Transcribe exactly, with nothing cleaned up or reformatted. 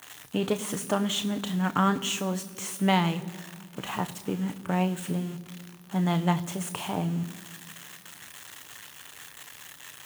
Edith's astonishment and her Aunt Shaw's dismay would have to be met bravely when their letters came.